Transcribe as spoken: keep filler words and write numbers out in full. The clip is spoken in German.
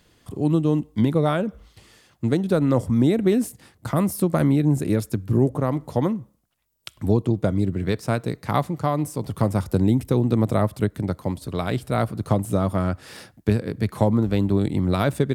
und und und. Mega geil. Und wenn du dann noch mehr willst, kannst du bei mir ins erste Programm kommen, wo du bei mir über die Webseite kaufen kannst, oder du kannst auch den Link da unten mal drauf drücken, da kommst du gleich drauf, oder du kannst es auch äh, be- bekommen, wenn du im Live-Webinar